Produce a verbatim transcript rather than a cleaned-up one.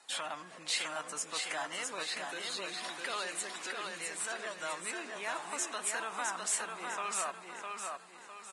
Szłam na to spotkanie, właśnie też dzięki koledze, który mnie zawiadomił. Ja pospacerowałam sobie po Lwowie.